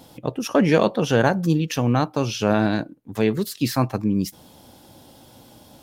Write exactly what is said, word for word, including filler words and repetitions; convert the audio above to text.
Otóż chodzi o to, że radni liczą na to, że Wojewódzki Sąd Administracyjny